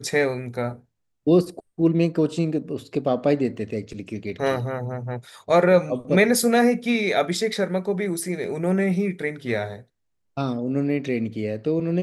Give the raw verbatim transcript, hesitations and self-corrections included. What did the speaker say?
कुछ है उनका। वो स्कूल में कोचिंग उसके पापा ही देते थे एक्चुअली क्रिकेट हाँ की। हाँ हाँ हाँ। और अ, अब बत, मैंने सुना है कि अभिषेक शर्मा को भी उसी ने उन्होंने ही ट्रेन किया है। हाँ उन्होंने ट्रेन किया है, तो उन्होंने